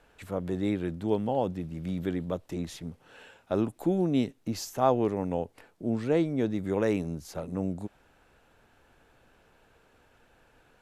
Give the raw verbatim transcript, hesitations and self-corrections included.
Ci fa vedere due modi di vivere il battesimo. Alcuni instaurano un regno di violenza, non